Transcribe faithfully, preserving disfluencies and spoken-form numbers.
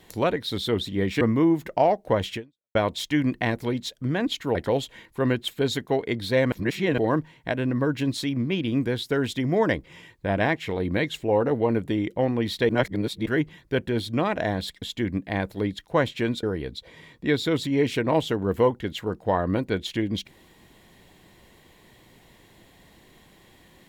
Athletics Association removed all questions about student-athletes' menstrual cycles from its physical examination form at an emergency meeting this Thursday morning. That actually makes Florida one of the only states in this country that does not ask student-athletes questions periods. The association also revoked its requirement that students